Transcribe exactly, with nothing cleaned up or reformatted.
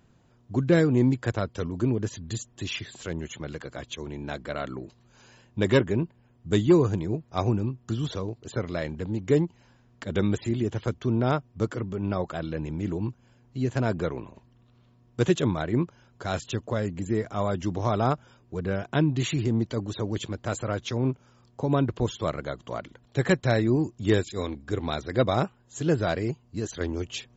ጉዳዩን የሚከታተሉ ግን ወደ ስድስት ሺህ እስረኞች መለቀቃቸውን ይናገራሉ። ነገር ግን በየወህኒው አሁንም ብዙ ሰው እስር ላይ እንደሚገኝ ቀደም ሲል የተፈቱና በቅርብ እናውቃለን የሚሉም እየተናገሩ ነው። በተጨማሪም ከአስቸኳይ ጊዜ አዋጁ በኋላ ወደ አንድ ሺህ የሚጠጉ ሰዎች መታሰራቸውን ኮማንድ ፖስቱ አረጋግጧል። ተከታዩ የጽዮን ግርማ ዘገባ ስለ ዛሬ የእስረኞች